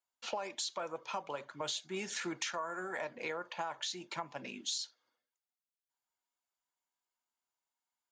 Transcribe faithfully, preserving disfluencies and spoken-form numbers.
Flights by the public must be through charter and air taxi companies.